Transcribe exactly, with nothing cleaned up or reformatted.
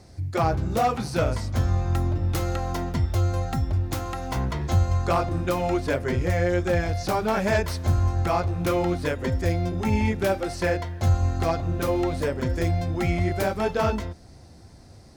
God loves us. God knows every hair that's on our heads. God knows everything we've ever said. God knows everything we've ever done.